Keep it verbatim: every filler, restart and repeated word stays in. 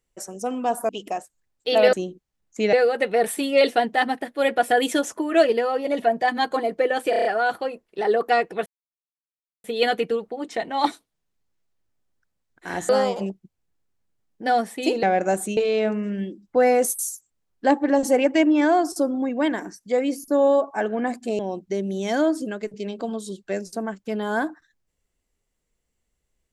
son, son bastante picas. Y La verdad, luego, sí. Sí, la- luego te persigue el fantasma, estás por el pasadizo oscuro y luego viene el fantasma con el pelo hacia abajo y la loca persiguiéndote y tú, pucha, no. ah, Luego, saben. no, Sí, la sí, verdad, sí. Em, pues las, las series de miedo son muy buenas. Yo he visto algunas que no de miedo, sino que tienen como suspenso más que nada.